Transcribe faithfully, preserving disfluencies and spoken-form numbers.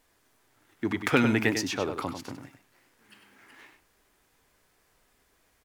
You'll be pulling against each other constantly.